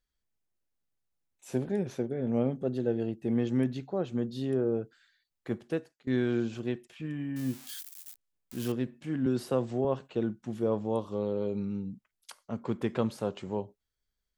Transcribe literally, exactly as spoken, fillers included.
C'est vrai, c'est vrai, elle m'a même pas dit la vérité. Mais je me dis quoi? Je me dis euh, que peut-être que j'aurais pu, j'aurais pu le savoir qu'elle pouvait avoir euh, un côté comme ça, tu vois.